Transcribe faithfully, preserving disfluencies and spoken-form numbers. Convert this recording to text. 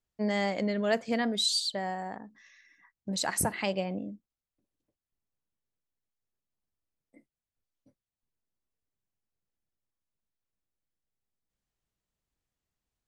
ان ان المولات هنا مش آه، مش احسن حاجة يعني.